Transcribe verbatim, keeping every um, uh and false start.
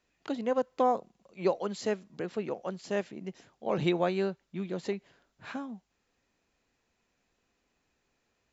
because you never talk your own self breakfast your own self all haywire you yourself how